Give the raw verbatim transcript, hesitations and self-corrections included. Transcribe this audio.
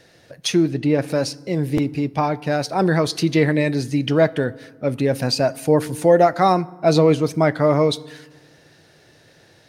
to the D F S M V P podcast. I'm your host, T J Hernandez, the director of D F S at four for four dot com. As always, with my co-host,